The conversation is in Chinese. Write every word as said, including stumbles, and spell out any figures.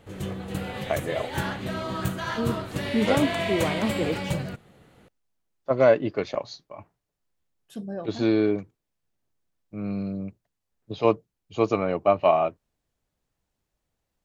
材料。你你这样煮完要多久？大概一个小时吧。怎么有？就是嗯，你说你说怎么有办法